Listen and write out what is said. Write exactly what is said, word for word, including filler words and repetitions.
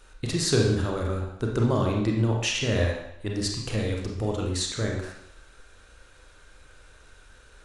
It is certain, however, that the mind did not share in this decay of the bodily strength.